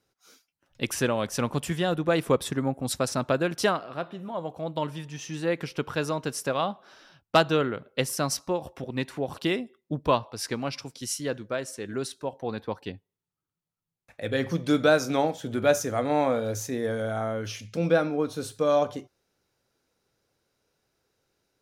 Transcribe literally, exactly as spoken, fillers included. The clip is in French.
Excellent, excellent. Quand tu viens à Dubaï, il faut absolument qu'on se fasse un paddle. Tiens, rapidement, avant qu'on rentre dans le vif du sujet, que je te présente, et cetera. Paddle, est-ce un sport pour networker ou pas? Parce que moi, je trouve qu'ici, à Dubaï, c'est le sport pour networker. Eh ben, écoute, de base, non. Parce que de base, c'est vraiment... Euh, c'est, euh, je suis tombé amoureux de ce sport qui est